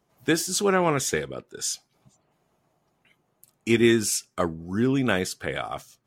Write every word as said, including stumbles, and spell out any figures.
this is what I want to say about this. It is a really nice payoff